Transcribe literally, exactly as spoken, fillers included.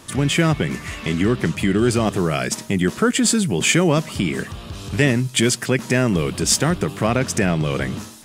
when shopping, and your computer is authorized, and your purchases will show up here. Then just click Download to start the products downloading.